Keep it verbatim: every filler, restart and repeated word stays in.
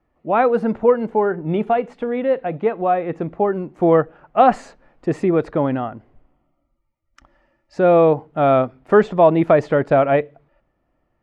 Why it was important for Nephites to read it, I get why it's important for us to see what's going on. So, uh, first of all, Nephi starts out, I